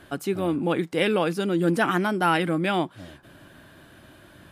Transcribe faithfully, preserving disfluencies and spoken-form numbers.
지금 네. 뭐 일 대 일로 해서는 연장 안 한다 이러면